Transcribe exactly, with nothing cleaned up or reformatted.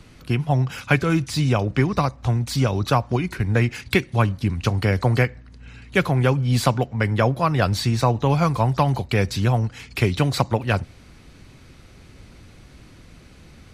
檢控係對自由表達同自由集會權利極為嚴重嘅攻擊。一共有二十六名有關人士受到香港當局嘅指控，其中十六人